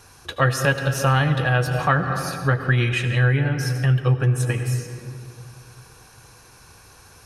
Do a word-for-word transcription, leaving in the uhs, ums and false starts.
are set aside as parks, recreation areas, and open space.